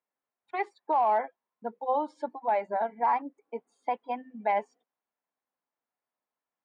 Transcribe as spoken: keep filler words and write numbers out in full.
Chris Gore, the polls supervisor, ranked it second best.